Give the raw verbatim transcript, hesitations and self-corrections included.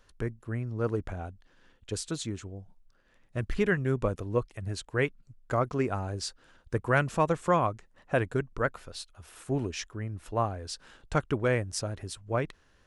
big green lily pad, just as usual, and Peter knew by the look in his great goggly eyes that Grandfather Frog had a good breakfast of foolish green flies tucked away inside his white,